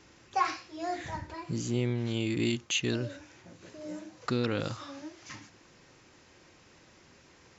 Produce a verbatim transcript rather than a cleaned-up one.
зимний вечер в горах